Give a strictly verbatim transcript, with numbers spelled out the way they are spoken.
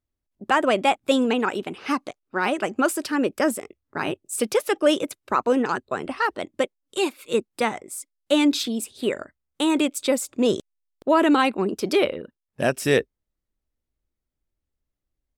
by the way, that thing may not even happen, right? Like most of the time it doesn't, right? Statistically, it's probably not going to happen. But if it does, and she's here, and it's just me, what am I going to do? That's it.